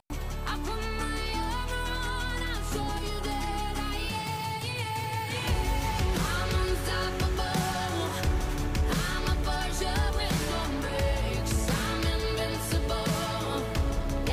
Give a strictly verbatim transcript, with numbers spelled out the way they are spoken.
I put my armor on, I'll show you that I am. I'm unstoppable, I'm a force with no brakes. I'm invincible.